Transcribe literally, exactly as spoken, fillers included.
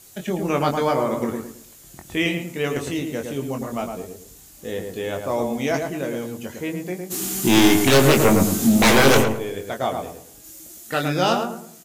Ha hecho un remate bárbaro, Jorge. Sí, creo que sí, que ha sido un buen remate. Este, ha estado muy ágil, ha habido mucha gente y creo que con valor destacable. Calidad